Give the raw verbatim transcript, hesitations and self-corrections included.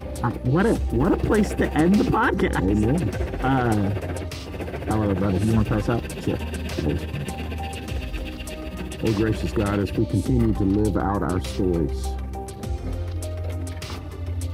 Uh, what a what a place to end the podcast. Amen. Uh, hello, everybody. You want to press up? Sure. Oh, gracious God, as we continue to live out our stories,